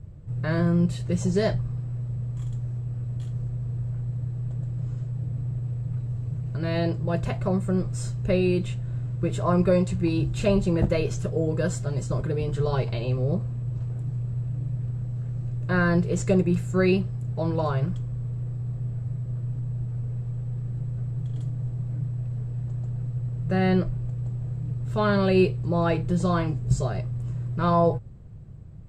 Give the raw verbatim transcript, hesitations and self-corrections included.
And this is it. And then my tech conference page, which I'm going to be changing the dates to August, and it's not going to be in July anymore. And it's going to be free online. Then finally my design site. Now